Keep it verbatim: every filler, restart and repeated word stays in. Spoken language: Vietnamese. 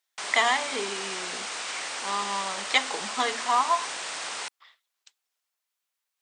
Cái thì ờ, chắc cũng hơi khó.